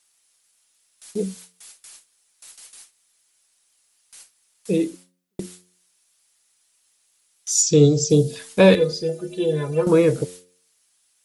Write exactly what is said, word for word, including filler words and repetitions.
E- sim, sim. É, eu sei porque a minha mãe é